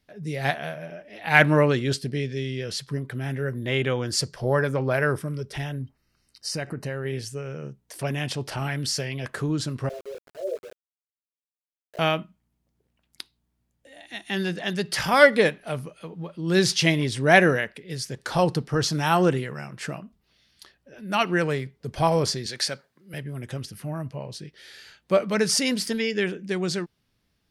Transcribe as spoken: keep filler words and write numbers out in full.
the uh, admiral that used to be the uh, supreme commander of NATO in support of the letter from the ten secretaries, the Financial Times saying a coup's in progress. Uh, and, the, and the target of Liz Cheney's rhetoric is the cult of personality around Trump. Not really the policies, except maybe when it comes to foreign policy. But but it seems to me there, there was a